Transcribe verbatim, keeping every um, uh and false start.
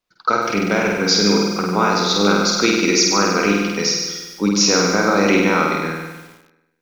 Katrin Pärgna sõnul on vaesus olemas kõikides maailma riikides, kuid see on väga erinäoline.